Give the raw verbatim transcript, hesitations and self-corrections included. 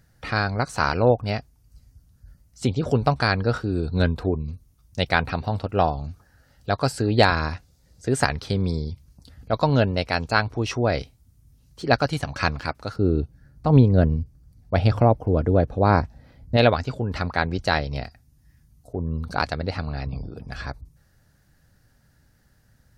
ทางรักษาโรคเนี้ยสิ่งที่คุณต้องการก็คือเงินทุนในการทำห้องทดลองแล้วก็ซื้อยาซื้อสารเคมีแล้วก็เงินในการจ้างผู้ช่วยที่แล้วก็ที่สำคัญครับก็คือต้องมีเงินไว้ให้ครอบครัวด้วยเพราะว่าในระหว่างที่คุณทำการวิจัยเนี่ยคุณก็อาจจะไม่ได้ทำงานอย่างอื่นนะครับ